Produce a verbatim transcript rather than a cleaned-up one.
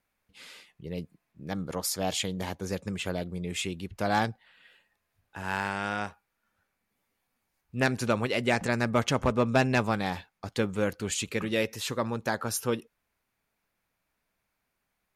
Ugye egy nem rossz verseny, de hát azért nem is a legminőségibb talán. Uh, nem tudom, hogy egyáltalán ebben a csapatban benne van-e a több Virtus siker. Ugye itt sokan mondták azt, hogy